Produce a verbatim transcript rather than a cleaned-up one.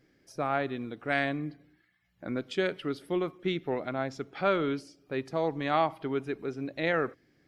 side in Le Grand, and the church was full of people, and I suppose they told me afterwards it was an Arab